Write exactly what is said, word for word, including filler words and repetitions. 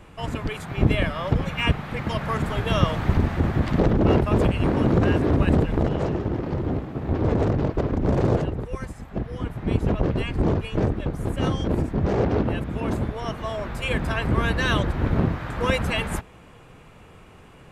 Also reach me there. I'll only add people I personally know. I'll talk to anyone who has a question. And of course, for more information about the national games themselves, and of course, if you want to volunteer, time's running out. twenty ten